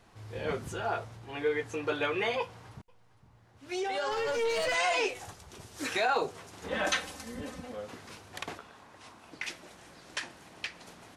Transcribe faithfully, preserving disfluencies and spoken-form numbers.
Hey, what's up? Wanna go get some bologna? Bologna! Let's go! Yeah.